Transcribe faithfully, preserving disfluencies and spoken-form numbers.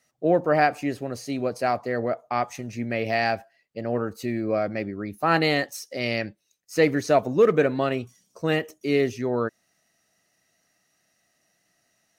or perhaps you just want to see what's out there, what options you may have in order to uh, maybe refinance and save yourself a little bit of money, Clint is your